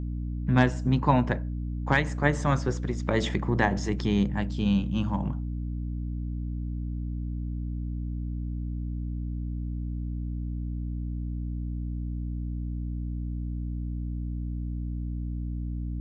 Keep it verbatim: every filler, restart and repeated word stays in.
Mas me conta, quais, quais são as suas principais dificuldades aqui, aqui em Roma?